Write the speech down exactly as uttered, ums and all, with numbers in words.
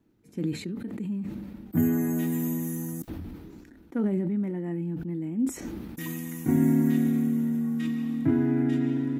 चलिए शुरू करते हैं। तो गाइस अभी मैं लगा रही हूँ अपने लेंस।